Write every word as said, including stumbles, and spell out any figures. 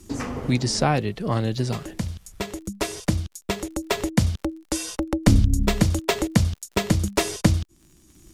we decided on a design.